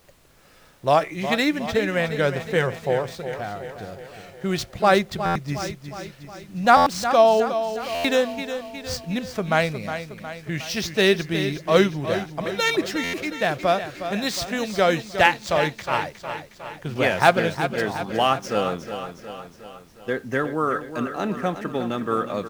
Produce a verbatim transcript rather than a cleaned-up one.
Like, you like, could even like turn around and go the Farrah Fawcett character, who is played to be this numbskull, hidden nymphomaniac, who's just there to be ogled at. I mean, they literally kidnap her, and this film goes, that's okay. Because we're yes, having there's, a good there's time. Lots of... There, there were an uncomfortable number of